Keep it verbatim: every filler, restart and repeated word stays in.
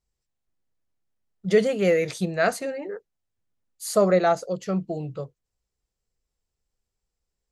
Yo llegué del gimnasio, nena, sobre las ocho en punto.